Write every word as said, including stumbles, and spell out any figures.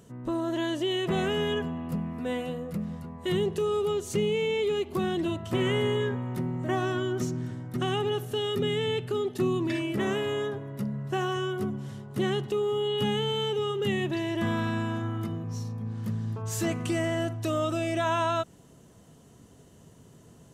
Podrás llevarme en tu bolsillo y cuando quieras abrázame con tu mirada y a tu lado me verás. Sé que todo irá